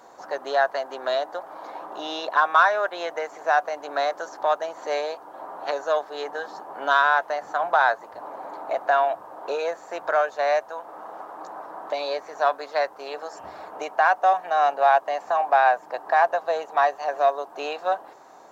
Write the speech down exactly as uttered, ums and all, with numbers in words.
de atendimento, e a maioria desses atendimentos podem ser resolvidos na atenção básica. Então, esse projeto tem esses objetivos de estar tornando a atenção básica cada vez mais resolutiva